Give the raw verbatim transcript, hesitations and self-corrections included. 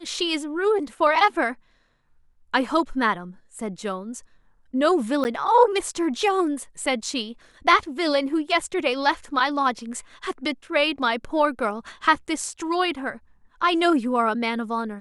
She is ruined forever." "I hope, madam," said Jones. "No villain—" "Oh, Mister Jones," said she, "that villain who yesterday left my lodgings hath betrayed my poor girl, hath destroyed her. I know you are a man of honour,